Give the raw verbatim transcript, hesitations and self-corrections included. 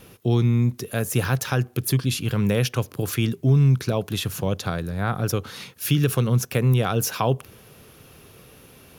Und äh, sie hat halt bezüglich ihrem Nährstoffprofil unglaubliche Vorteile. Ja? Also viele von uns kennen ja als Haupt